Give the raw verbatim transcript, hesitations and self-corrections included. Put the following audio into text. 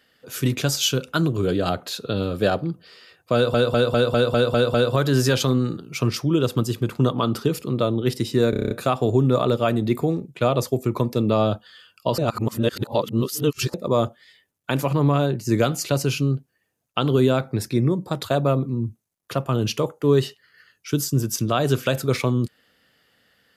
für die klassische Anrührjagd äh, werben. Weil, weil, weil, weil, weil, weil, weil heute ist es ja schon, schon Schule, dass man sich mit hundert Mann trifft und dann richtig hier Krache, Hunde, alle rein in Deckung. Klar, das Ruffel kommt dann da aus, ja, aber einfach nochmal diese ganz klassischen Anrührjagden. Es gehen nur ein paar Treiber mit einem klappernden Stock durch, Schützen sitzen leise, vielleicht sogar schon